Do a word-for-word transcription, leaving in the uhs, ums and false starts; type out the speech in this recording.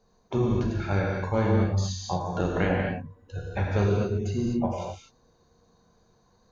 Due to the high requirements of the brand, the availability of